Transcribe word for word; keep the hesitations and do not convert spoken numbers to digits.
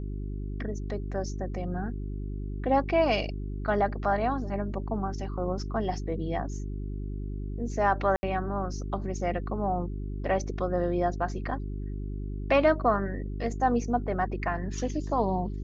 respecto a este tema. Creo que con la que podríamos hacer un poco más de juegos con las bebidas. O sea, podríamos ofrecer como tres tipos de bebidas básicas, pero con esta misma temática. No sé si como